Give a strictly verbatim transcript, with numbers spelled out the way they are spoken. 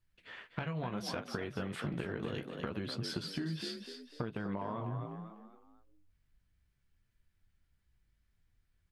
I don't want to separate them from their like brothers and sisters or their mom.